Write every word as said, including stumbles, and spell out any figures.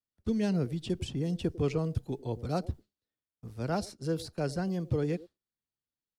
Tu mianowicie przyjęcie porządku obrad wraz ze wskazaniem projektu